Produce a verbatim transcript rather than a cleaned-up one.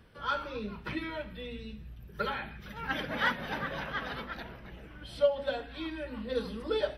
I mean pure D black. So that even his lip